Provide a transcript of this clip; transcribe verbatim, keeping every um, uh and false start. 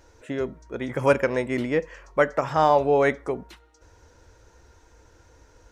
Recover करने के लिए। बट हाँ वो एक